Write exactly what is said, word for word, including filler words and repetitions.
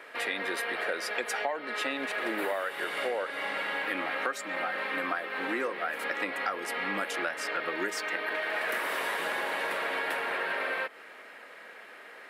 changes because it's hard to change who you are at your core. In my personal life and in my real life, I think I was much less of a risk taker.